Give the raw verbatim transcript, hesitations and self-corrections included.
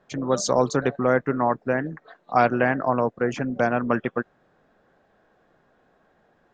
was also deployed to Northern Ireland on Operation Banner multiple times.